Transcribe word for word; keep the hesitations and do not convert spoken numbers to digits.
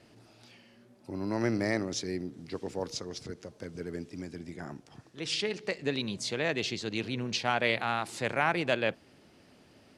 Con un uomo in meno sei in gioco forza costretto a perdere venti metri di campo. Le scelte dall'inizio, lei ha deciso di rinunciare a Ferrari dal...